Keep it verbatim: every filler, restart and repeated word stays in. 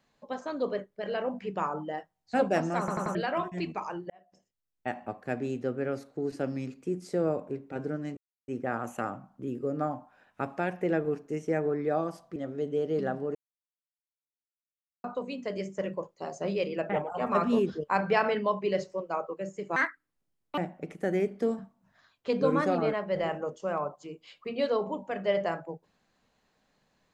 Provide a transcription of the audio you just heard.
passando per, per la rompipalle. Sto Vabbè, ma passando per la rompipalle. Eh, ho capito, però scusami, il tizio, il padrone di casa, dico no, a parte la cortesia con gli ospiti, a vedere i lavori. Ha fatto finta di essere cortese. Ieri l'abbiamo eh, chiamato, capito. Abbiamo il mobile sfondato, che si fa? Eh, e che ti ha detto? Che domani viene a vederlo, cioè oggi. Quindi io devo pur perdere tempo.